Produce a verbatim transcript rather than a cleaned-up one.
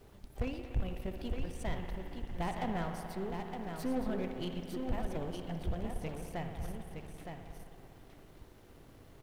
three point five zero percent. That amounts to two hundred eighty-two pesos and twenty-six cents.